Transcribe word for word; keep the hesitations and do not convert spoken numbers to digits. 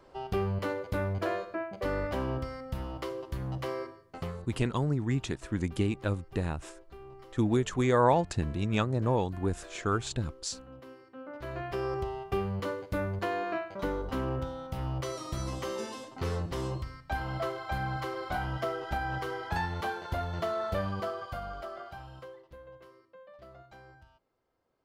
We can only reach it through the gate of death, to which we are all tending young and old with sure steps.